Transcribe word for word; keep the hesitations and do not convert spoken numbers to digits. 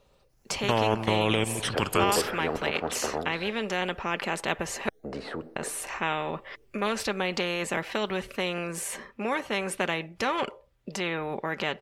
taking no, things no, off my plate. I've even done a podcast episode on this, how most of my days are filled with things, more things that I don't do or get